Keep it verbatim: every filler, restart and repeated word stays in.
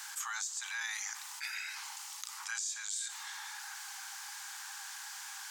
for us today. This is